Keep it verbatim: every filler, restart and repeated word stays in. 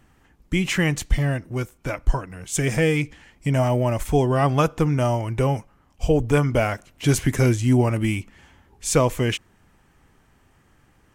be transparent with that partner. Say, hey, you know, I want a full round. Let them know, and don't hold them back just because you want to be selfish.